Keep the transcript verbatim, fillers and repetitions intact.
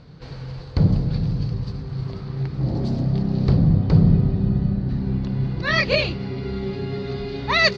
Maggie!